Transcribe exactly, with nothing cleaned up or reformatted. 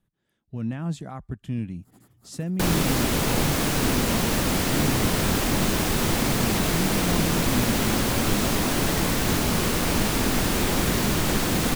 Well, now's your opportunity. Send me an